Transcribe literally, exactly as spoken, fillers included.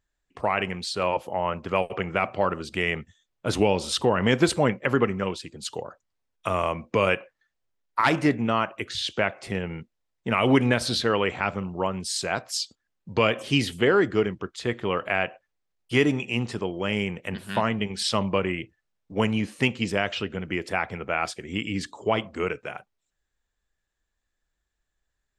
priding himself on developing that part of his game as well as the scoring. I mean, at this point, everybody knows he can score. Um, but I did not expect him, you know, I wouldn't necessarily have him run sets, but he's very good in particular at getting into the lane and mm-hmm. finding somebody when you think he's actually going to be attacking the basket. He, he's quite good at that.